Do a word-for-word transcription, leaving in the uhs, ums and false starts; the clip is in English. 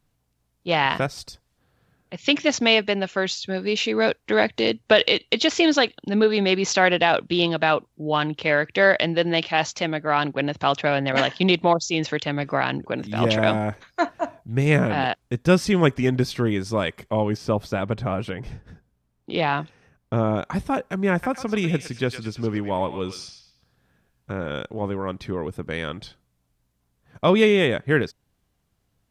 Yeah. Fest. I think this may have been the first movie she wrote, directed, but it, it just seems like the movie maybe started out being about one character, and then they cast Tim McGraw and Gwyneth Paltrow, and they were like, you need more scenes for Tim McGraw and Gwyneth Paltrow. Yeah. Man, uh, it does seem like the industry is like always self-sabotaging. Yeah. Uh, I thought, I mean, I thought, I thought somebody, somebody had suggested, suggested this movie while it was, uh, while they were on tour with a band. Oh, yeah, yeah, yeah. Here it is.